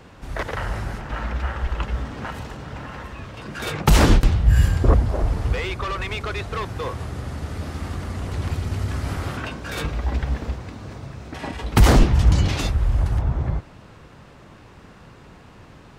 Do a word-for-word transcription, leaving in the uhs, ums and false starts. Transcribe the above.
Veicolo nemico distrutto.